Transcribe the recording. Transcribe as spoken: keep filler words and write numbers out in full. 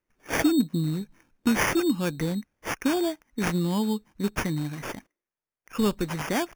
Сім днів і сім годин скеля знову відчинилася. Хлопець взяв